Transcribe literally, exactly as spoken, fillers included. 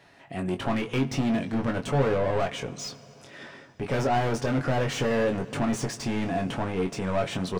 and the twenty eighteen gubernatorial elections. Because Iowa's Democratic share in the twenty sixteen and twenty eighteen elections was